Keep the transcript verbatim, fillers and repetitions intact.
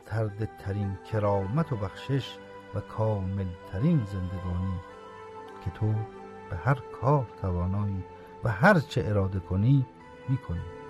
کرده ترین کرامت و بخشش و کامل ترین زندگانی که تو به هر کار توانایی و هر چه اراده کنی میکنی.